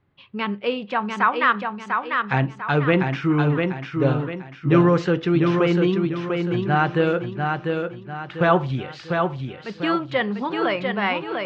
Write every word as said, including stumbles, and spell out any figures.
Ngành y trong sáu năm, sáu năm. And I went through, I went through the neurosurgery training, training another, another twelve years, twelve years. Và chương trình huấn luyện về